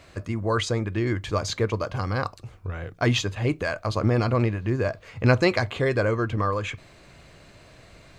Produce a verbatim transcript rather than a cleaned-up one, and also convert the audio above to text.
the worst thing to do to like schedule that time out. Right. I used to hate that. I was like, man, I don't need to do that. And I think I carried that over to my relationship.